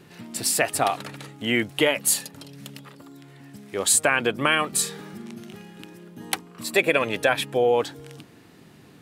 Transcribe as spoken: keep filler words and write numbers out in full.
to set up. You get your standard mount, stick it on your dashboard,